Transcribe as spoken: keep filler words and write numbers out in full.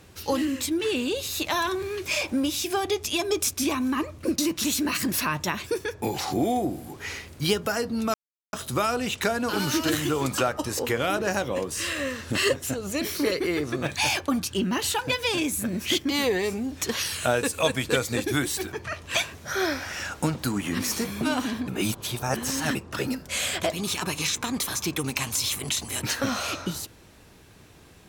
Und mich, ähm, mich würdet ihr mit Diamanten glücklich machen, Vater. Oho, ihr beiden macht wahrlich keine Umstände und sagt es gerade heraus. So sind wir eben. Und immer schon gewesen. Stimmt. Als ob ich das nicht wüsste. Und du, Jüngste, willst du was mitbringen? Da bin ich aber gespannt, was die dumme Gans sich wünschen wird. Ich